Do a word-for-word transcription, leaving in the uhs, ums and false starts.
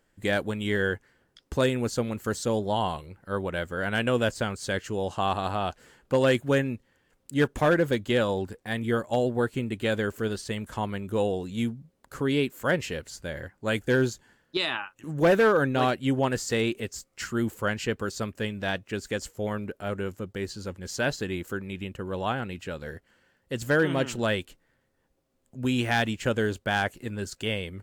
get when you're playing with someone for so long or whatever. And I know that sounds sexual, ha ha ha. But like when you're part of a guild and you're all working together for the same common goal, you create friendships there. Like there's, yeah, whether or not like, you want to say it's true friendship or something that just gets formed out of a basis of necessity for needing to rely on each other. It's very mm. much like we had each other's back in this game.